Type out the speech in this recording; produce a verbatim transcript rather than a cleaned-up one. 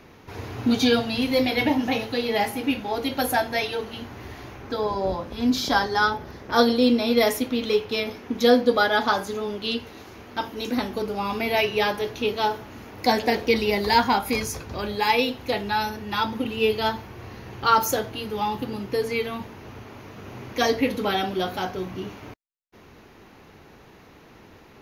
मुझे उम्मीद है मेरे बहन भाइयों को ये रेसिपी बहुत ही पसंद आई होगी। तो इंशाल्लाह अगली नई रेसिपी लेके जल्द दोबारा हाजिर होंगी। अपनी बहन को दुआ में याद रखिएगा। कल तक के लिए अल्लाह हाफिज़, और लाइक करना ना भूलिएगा। आप सबकी दुआओं के मुंतज़िर हूँ। कल फिर दोबारा मुलाकात होगी।